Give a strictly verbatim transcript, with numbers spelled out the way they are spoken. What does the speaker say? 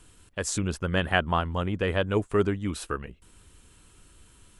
As soon as the men had my money, they had no further use for me.